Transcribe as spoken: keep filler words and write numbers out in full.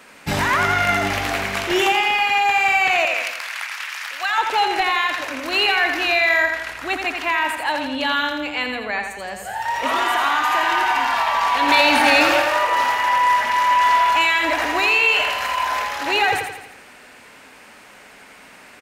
Yay! Welcome back. We are here with the cast of Young and the Restless. Isn't this awesome? Amazing. And we, we are